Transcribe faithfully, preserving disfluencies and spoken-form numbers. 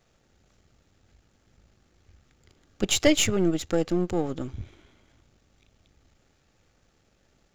Почитай чего-нибудь по этому поводу.